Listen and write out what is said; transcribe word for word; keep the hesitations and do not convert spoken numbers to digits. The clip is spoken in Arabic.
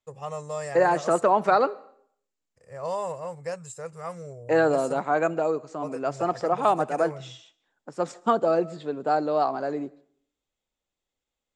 سبحان الله. ايه ده، يعني يعني انا اشتغلت اصلا معاهم فعلا؟ اه اه بجد اشتغلت معاهم ايه ده ده, ده ولسه حاجه جامده قوي قسما فاضل بالله. اصل من انا الحاجات بصراحه ما بسيطه كده وال... اتقبلتش، اصل أنا بصراحه ما اتقبلتش في البتاع اللي هو عملها لي دي.